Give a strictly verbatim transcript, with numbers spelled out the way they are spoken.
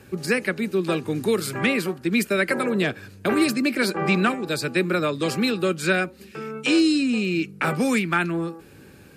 dotzè capítol del concurs més optimista de Catalunya. Avui és dimecres dinou de setembre del dos mil dotze i avui, Manu,